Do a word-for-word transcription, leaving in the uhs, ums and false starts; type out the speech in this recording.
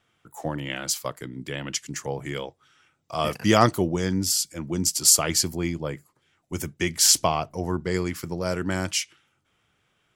corny ass fucking Damage Control heel. Uh, yeah. If Bianca wins and wins decisively, like with a big spot over Bayley for the ladder match,